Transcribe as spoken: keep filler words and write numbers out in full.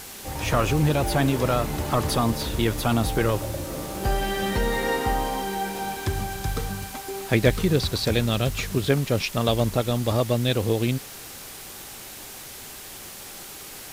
Շարժում հեռացայինի վրա, առցանց և ցանասպիրով։ Հայդակիրը սկսել են առաջ, ուզեմ ճաշնալ ավանդական բահաբանները հողին